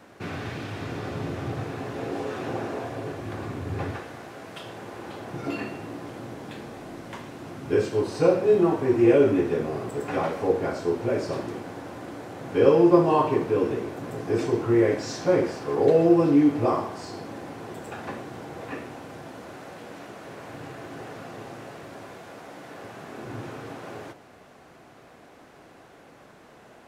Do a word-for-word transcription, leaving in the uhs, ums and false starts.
This will certainly not be the only demand that Guide Forecast will place on you. Build a market building, as this will create space for all the new plants.